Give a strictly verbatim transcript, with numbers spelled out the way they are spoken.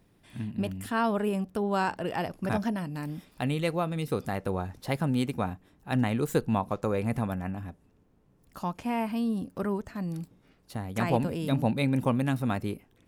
เม็ดข้าวเรียงตัวหรืออะไรไม่ต้องขนาดนั้นอันนี้เรียกว่าไม่มีสูตรตายตัวใช้คำนี้ดีกว่าอันไหนรู้สึกเหมาะกับตัวเองให้ทำอันนั้นนะครับขอแค่ให้รู้ทันใช่อย่างผมอย่างผมเองเป็นคนไม่นั่งสมาธิ